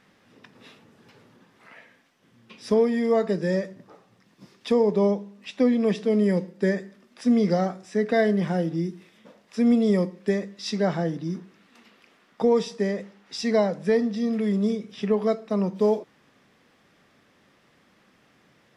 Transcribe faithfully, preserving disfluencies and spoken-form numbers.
そういうわけで、ちょうど一人の人によって罪が世界に入り、罪によって死が入り、こうして死が全人類に広がったのと